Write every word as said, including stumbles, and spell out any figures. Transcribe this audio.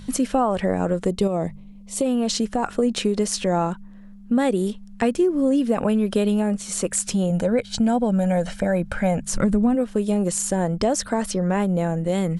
Nancy followed her out of the door, saying as she thoughtfully chewed a straw, "Muddy, I do believe that when you're getting on to sixteen, the rich nobleman or the fairy prince or the wonderful youngest son does cross your mind now and then."